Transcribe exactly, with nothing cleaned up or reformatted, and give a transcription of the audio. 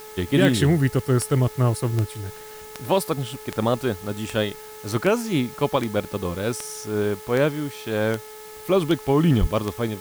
Kiedy Jak się mówi, to to jest temat na osobny odcinek. Dwa ostatnie szybkie tematy na dzisiaj. Z okazji Copa Libertadores yy, pojawił się Flashback Paulinho, bardzo fajnie